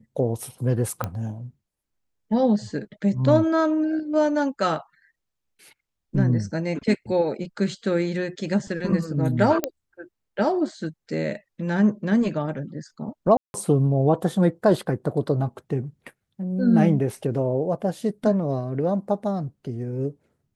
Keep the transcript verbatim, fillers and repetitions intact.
構おすすめですかね。ラオス。ベうん。トナムはなんか、なんですうん。かね、結構行く人いる気がするうんですが、ラん。オス、ラオスって何、何があるんですか？ラオスも私も一回しか行ったことなくて、うん。ないんですけど、私行ったのはルアンパパーンっていう、